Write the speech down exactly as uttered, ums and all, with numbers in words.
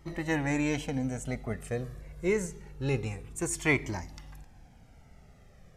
temperature variation in this liquid film is linear, it is a straight line.